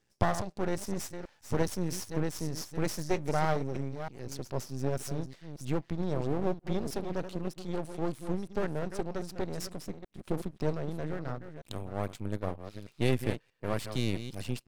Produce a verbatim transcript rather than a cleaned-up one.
passam por esses, por esses, por esses, por esses degraus, se eu posso dizer assim, de opinião. Eu opino segundo aquilo que eu fui, fui me tornando, segundo as experiências que eu fui, que eu fui tendo aí na jornada. Oh, ótimo, legal. E aí, Fê, eu acho que a gente